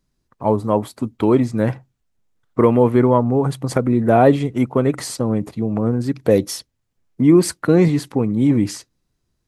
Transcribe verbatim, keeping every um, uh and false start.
aos novos tutores, né? Promover o amor, responsabilidade e conexão entre humanos e pets. E os cães disponíveis